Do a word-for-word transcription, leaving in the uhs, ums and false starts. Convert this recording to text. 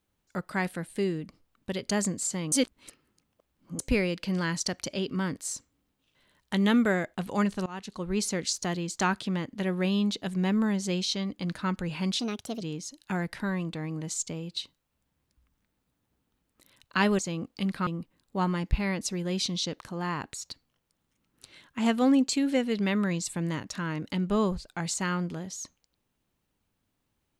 or cry for food, but it doesn't sing. This period can last up to eight months. A number of ornithological research studies document that a range of memorization and comprehension activities are occurring during this stage. I was singing and calling while my parents' relationship collapsed. I have only two vivid memories from that time, and both are soundless.